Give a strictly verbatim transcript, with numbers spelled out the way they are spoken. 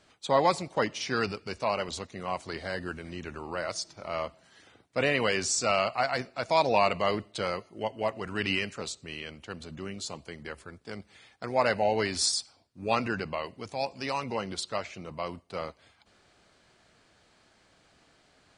So I wasn't quite sure that they thought I was looking awfully haggard and needed a rest. Uh, but anyways, uh, I, I thought a lot about uh, what, what would really interest me in terms of doing something different, and, and what I've always wondered about with all the ongoing discussion about uh,